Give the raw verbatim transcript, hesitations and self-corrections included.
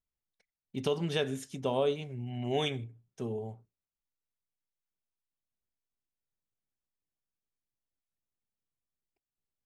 E todo mundo já disse que dói muito.